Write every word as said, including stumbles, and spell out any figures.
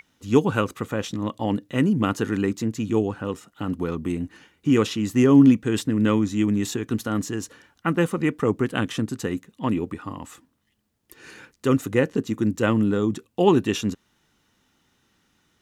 your health professional on any matter relating to your health and well-being. He or she is the only person who knows you and your circumstances, and therefore the appropriate action to take on your behalf. Don't forget that you can download all editions